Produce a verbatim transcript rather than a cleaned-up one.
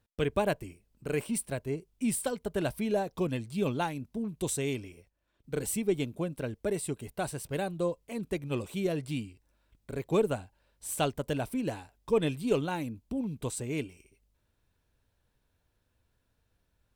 Prepárate, regístrate y sáltate la fila con el g online punto c l. Recibe y encuentra el precio que estás esperando en tecnología L G. Recuerda, sáltate la fila con el g online punto c l.